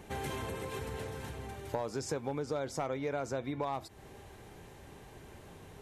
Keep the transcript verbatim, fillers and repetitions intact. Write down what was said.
فاز سوم ظاهرسرای رضوی با افز...